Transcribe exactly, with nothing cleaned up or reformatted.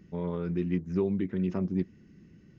o degli zombie che ogni tanto ti